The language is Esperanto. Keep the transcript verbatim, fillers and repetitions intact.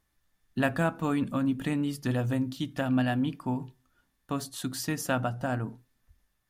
La kapojn oni prenis de la venkita malamiko post sukcesa batalo.